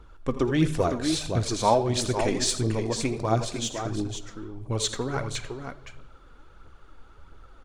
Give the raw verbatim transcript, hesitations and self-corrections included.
But the reflex, as is always the case when the looking glass is true, was correct.